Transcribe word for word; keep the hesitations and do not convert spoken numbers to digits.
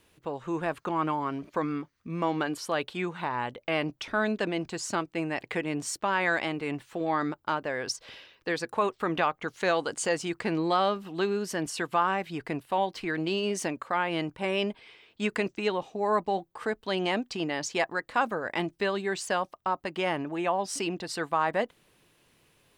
People who have gone on from moments like you had and turned them into something that could inspire and inform others. There's a quote from Doctor Phil that says, "You can love, lose, and survive. You can fall to your knees and cry in pain. You can feel a horrible, crippling emptiness, yet recover and fill yourself up again. We all seem to survive it."